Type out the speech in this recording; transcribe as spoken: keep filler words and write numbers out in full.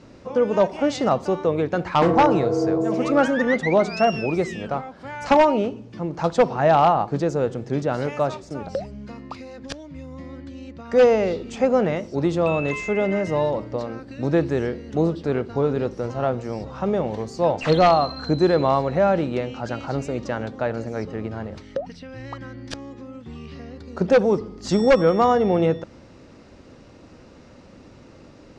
들보다 훨씬 앞섰던 게 일단 당황이었어요. 그냥 솔직히 말씀드리면 저도 아직 잘 모르겠습니다. 상황이 한번 닥쳐봐야 그제서야 좀 들지 않을까 싶습니다. 꽤 최근에 오디션에 출연해서 어떤 무대들을, 모습들을 보여드렸던 사람 중 한 명으로서 제가 그들의 마음을 헤아리기엔 가장 가능성 있지 않을까 이런 생각이 들긴 하네요. 그때 뭐 지구가 멸망하니 뭐니 했다